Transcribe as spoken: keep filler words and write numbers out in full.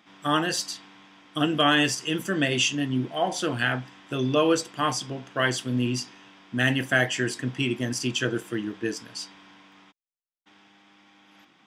honest, unbiased information, and you also have the lowest possible price when these manufacturers compete against each other for your business.